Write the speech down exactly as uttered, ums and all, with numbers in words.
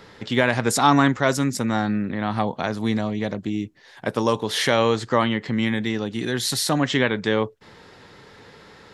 Like you got to have this online presence, and then, you know, how, as we know, you got to be at the local shows, growing your community. Like you, there's just so much you got to do.